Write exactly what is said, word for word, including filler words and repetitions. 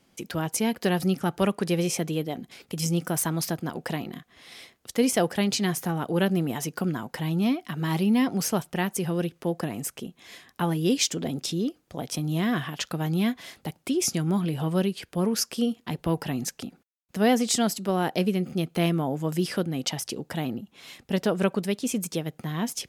Situácia, ktorá vznikla po roku deväťdesiatjeden, keď vznikla samostatná Ukrajina. Vtedy sa ukrajinčina stala úradným jazykom na Ukrajine a Marina musela v práci hovoriť po ukrajinsky. Ale jej študenti, pletenia a háčkovania, tak tí s ňou mohli hovoriť po rusky aj po ukrajinsky. Dvojazyčnosť bola evidentne témou vo východnej časti Ukrajiny. Preto v roku dvetisícdevätnásť